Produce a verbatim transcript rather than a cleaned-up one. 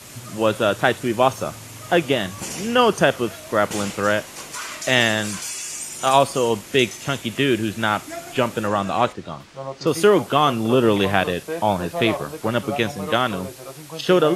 was uh, Tai Tuivasa. Again, no type of grappling threat, and also a big chunky dude who's not jumping around the octagon. So Ciryl Gane literally had it all in his favor. Went up against Ngannou, showed a